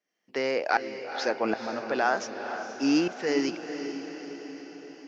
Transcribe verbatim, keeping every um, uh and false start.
de, o sea, con las manos peladas y se dedica